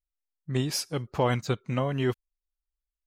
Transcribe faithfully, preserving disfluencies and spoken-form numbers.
Mies appointed no new